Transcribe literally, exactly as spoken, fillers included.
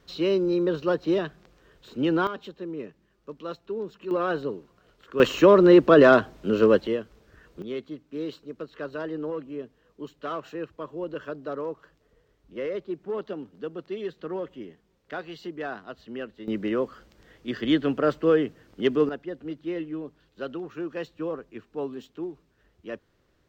В осенней мерзлоте с неначатыми по-пластунски лазил сквозь черные поля на животе. Мне эти песни подсказали ноги, уставшие в походах от дорог. Я эти потом добытые строки, как и себя, от смерти не берег. Их ритм простой мне был напет метелью, задувшую костер, и в полночь ту я